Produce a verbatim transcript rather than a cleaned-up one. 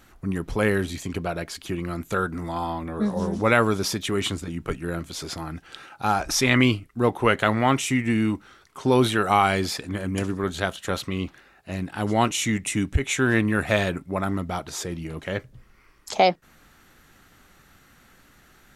when you're players, you think about executing on third and long or, mm-hmm. or whatever the situations that you put your emphasis on. Uh, Sammy, real quick, I want you to close your eyes, and, and everybody just have to trust me, and I want you to picture in your head what I'm about to say to you, okay? Okay.